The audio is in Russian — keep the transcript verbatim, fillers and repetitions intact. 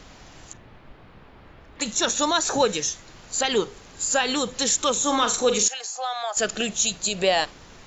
Ты что, с ума сходишь? Салют, салют, ты что, с ума сходишь или сломался? Отключить тебя?